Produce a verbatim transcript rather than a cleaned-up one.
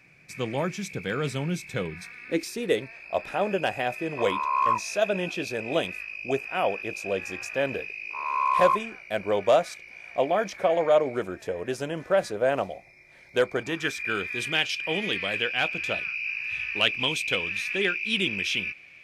It's the largest of Arizona's toads, exceeding a pound and a half in weight and seven inches in length without its legs extended. Heavy and robust, a large Colorado river toad is an impressive animal. Their prodigious girth is matched only by their appetite. Like most toads, they are eating machines.